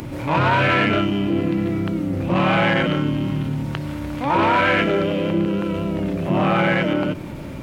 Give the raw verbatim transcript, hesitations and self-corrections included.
Kleinen, kleinen, kleinen.